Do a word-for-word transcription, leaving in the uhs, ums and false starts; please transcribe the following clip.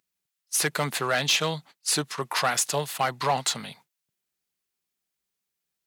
Circumferential supracrustal fibrotomy.